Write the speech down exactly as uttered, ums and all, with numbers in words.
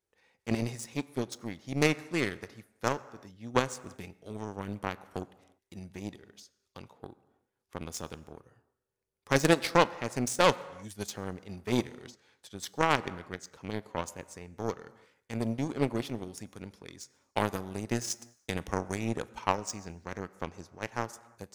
And in his hate-filled screed, he made clear that he felt that the U S was being overrun by, quote, invaders, unquote, from the southern border. President Trump has himself used the term invaders to describe immigrants coming across that same border, and the new immigration rules he put in place are the latest in a parade of policies and rhetoric from his White House that